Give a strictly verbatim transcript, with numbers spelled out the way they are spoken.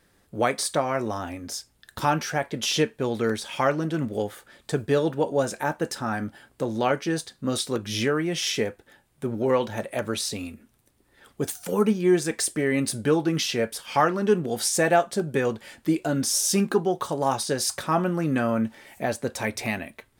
White Star Lines contracted shipbuilders Harland and Wolff to build what was at the time the largest, most luxurious ship the world had ever seen. With forty years' experience building ships, Harland and Wolff set out to build the unsinkable colossus commonly known as the Titanic.